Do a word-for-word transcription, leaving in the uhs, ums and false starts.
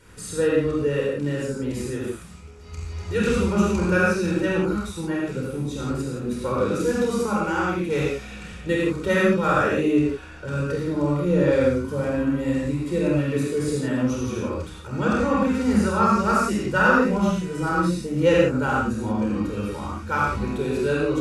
sve ljude nezamisliv. Jutro smo baš komentarisali na temu kako su nekada funkcionisali bez toga. Da sve to stvar navike, nekog tempa i tehnologije koja nam je diktirana i bez koje se ne može u životu. A moje prvo pitanje za vas glasi da li možete da zamislite jedan dan bez mobilnog telefona? Kako bi to izgledalo?